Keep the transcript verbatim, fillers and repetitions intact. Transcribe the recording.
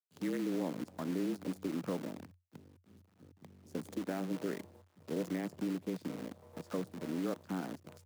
here in New Orleans on news and student programming. Since two thousand three, U S Mass Communication Unit has hosted the New York Times